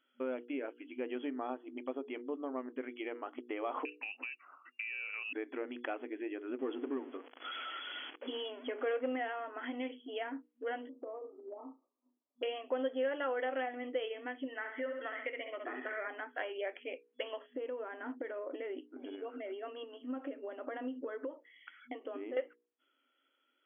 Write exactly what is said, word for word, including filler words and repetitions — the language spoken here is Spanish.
de actividad física yo soy más, y mis pasatiempos normalmente requieren más que esté bajo dentro de mi casa, qué sé yo, entonces por eso te pregunto. Sí, yo creo que me da más energía durante todo el día. Eh, cuando llega la hora realmente de irme al gimnasio, no es que tengo tantas ganas, hay días que tengo cero ganas, pero le digo, me digo a mí misma que es bueno para mi cuerpo, entonces... ¿Sí?